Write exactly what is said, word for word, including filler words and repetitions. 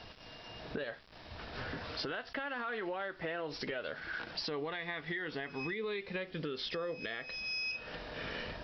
There. So that's kind of how you wire panels together. So what I have here is I have a relay connected to the strobe neck.